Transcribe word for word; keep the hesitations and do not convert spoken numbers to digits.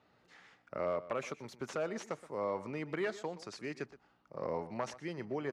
По расчетам специалистов, в ноябре солнце светит в Москве не более